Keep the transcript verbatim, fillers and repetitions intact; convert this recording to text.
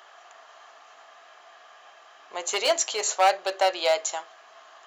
материнские свадьбы тольятти